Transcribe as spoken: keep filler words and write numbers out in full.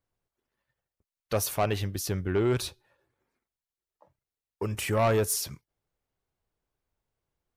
Das fand ich ein bisschen blöd. Und ja, jetzt